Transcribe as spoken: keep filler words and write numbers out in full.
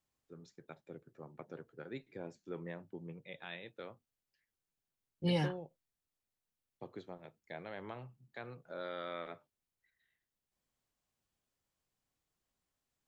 sebelum sekitar dua ribu dua puluh empat dua ribu dua puluh tiga, sebelum yang booming A I itu, yeah. itu bagus banget. Karena memang kan uh,